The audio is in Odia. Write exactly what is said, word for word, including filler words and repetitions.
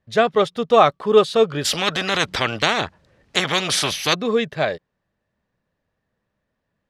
ତାଜା ପ୍ରସ୍ତୁତ ଆଖୁ ରସ ଗ୍ରୀଷ୍ମ ଦିନରେ ଥଣ୍ଡା ଏବଂ ସୁସ୍ୱାଦୁ ହୋଇଥାଏ।